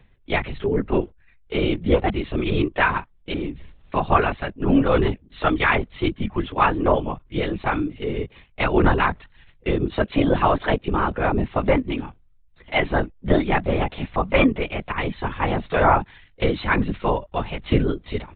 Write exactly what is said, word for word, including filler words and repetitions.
jeg kan stole på. Øh, virker det som en, der øh, forholder sig nogenlunde, som jeg, til de kulturelle normer, vi alle sammen øh, er underlagt. Øh, så tillid har også rigtig meget at gøre med forventninger. Altså, ved jeg, hvad jeg kan forvente af dig, så har jeg større øh, chance for at have tillid til dig.